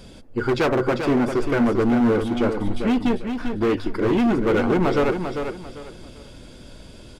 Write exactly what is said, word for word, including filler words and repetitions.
І хоча пропорційна система домінує в сучасному світі, деякі країни зберегли мажоритаризм.